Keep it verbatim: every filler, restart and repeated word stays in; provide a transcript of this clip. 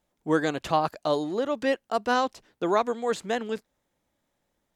We're going to talk a little bit about the Robert Morris Men with